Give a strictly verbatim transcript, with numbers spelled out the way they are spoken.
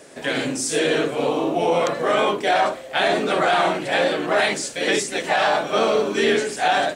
Then civil war broke out, and the Roundhead ranks faced the Cavaliers at